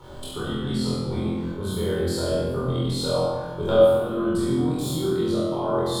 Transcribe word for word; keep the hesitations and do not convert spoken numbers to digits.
pretty recently was very exciting for me. So without further ado, here is our